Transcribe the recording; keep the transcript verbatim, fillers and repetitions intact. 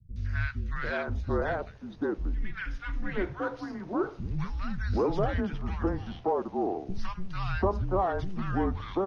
Perhaps, perhaps he's deadly. You mean that's not really works? That really works? Well, that is the strangest part of all. Sometimes, Sometimes it works better.